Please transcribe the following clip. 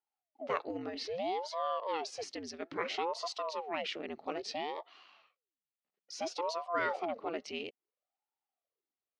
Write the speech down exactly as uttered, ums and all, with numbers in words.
that almost lives in systems of oppression, systems of racial inequality, systems of wealth inequality.